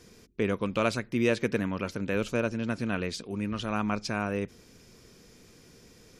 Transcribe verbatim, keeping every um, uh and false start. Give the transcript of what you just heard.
pero con todas las actividades que tenemos, las treinta y dos federaciones nacionales, unirnos a la marcha de